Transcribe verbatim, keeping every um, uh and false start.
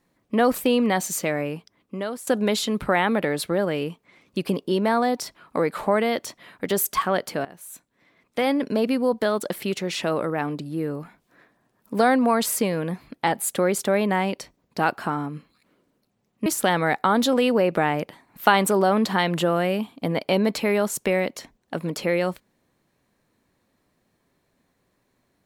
No theme necessary. No submission parameters, really. You can email it or record it or just tell it to us. Then maybe we'll build a future show around you. Learn more soon at story story night dot com. New slammer Anjali Waybright finds alone time joy in the immaterial spirit of material